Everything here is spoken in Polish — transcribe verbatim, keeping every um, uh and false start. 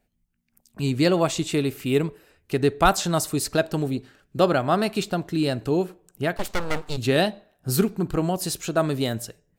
I wielu właścicieli firm, kiedy patrzy na swój sklep, to mówi, dobra, mamy jakichś tam klientów, jakaś tam nam idzie, zróbmy promocję, sprzedamy więcej.